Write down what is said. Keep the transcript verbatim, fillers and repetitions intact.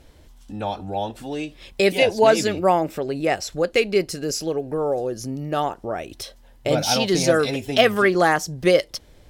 not wrongfully. If yes, it wasn't maybe. wrongfully, yes. What they did to this little girl is not right. And but she deserved every last bit